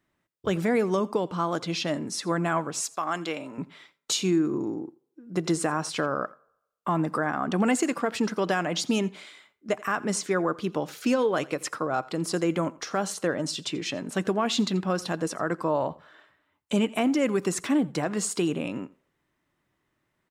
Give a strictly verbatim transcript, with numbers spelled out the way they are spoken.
like very local politicians who are now responding to the disaster on the ground. And when I say the corruption trickle down, I just mean the atmosphere where people feel like it's corrupt and so they don't trust their institutions. Like the Washington Post had this article and it ended with this kind of devastating